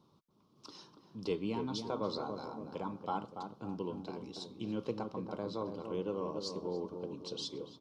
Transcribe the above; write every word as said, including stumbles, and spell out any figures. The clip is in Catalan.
Debian està basada en gran part en voluntaris i no té cap empresa al darrere de la seva organització.